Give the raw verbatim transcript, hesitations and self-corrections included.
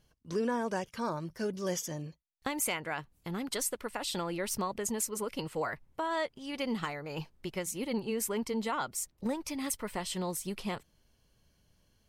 Blue Nile dot com, code LISTEN. I'm Sandra, and I'm just the professional your small business was looking for. But you didn't hire me because you didn't use LinkedIn Jobs. LinkedIn has professionals you can't